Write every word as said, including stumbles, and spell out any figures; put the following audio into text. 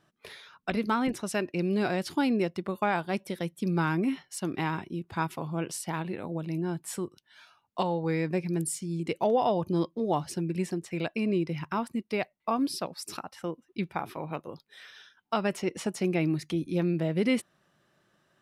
Og det er et meget interessant emne, og jeg tror egentlig, at det berører rigtig, rigtig mange, som er i et parforhold, særligt over længere tid. Og øh, hvad kan man sige, det overordnede ord, som vi ligesom taler ind i det her afsnit, det er omsorgstræthed i parforholdet. Og hvad t- så tænker I måske, jamen hvad vil det